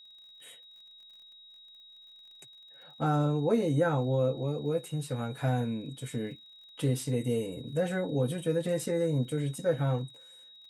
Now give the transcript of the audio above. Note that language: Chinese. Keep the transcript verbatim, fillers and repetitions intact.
嗯，我也一样，我我我也挺喜欢看就是这些系列电影，但是我就觉得这些系列电影就是基本上。